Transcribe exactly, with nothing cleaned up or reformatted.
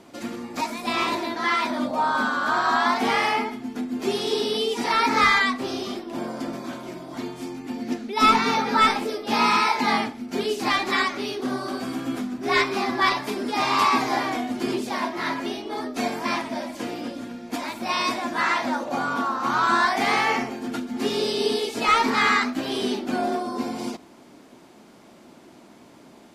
Standing by the water, we shall not be moved. Black and white together, we shall not be moved. Black and white together, we shall not be moved. Just like a tree that's standing by the water, we shall not be moved.